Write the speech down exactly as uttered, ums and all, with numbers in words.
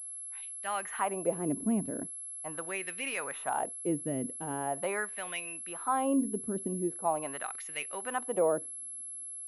Dogs hiding behind a planter. And the way the video is shot is that uh, they are filming behind the person who's calling in the dog. So they open up the door,